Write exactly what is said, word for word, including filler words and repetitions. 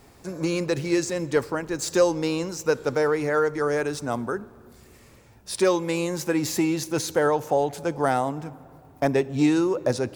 It doesn't mean that he is indifferent. It still means that the very hair of your head is numbered. Still means that he sees the sparrow fall to the ground, and that you, as a